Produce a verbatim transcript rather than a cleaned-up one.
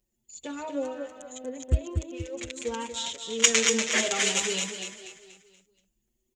Star Wars for the GameCube slash we were gonna play it on my game.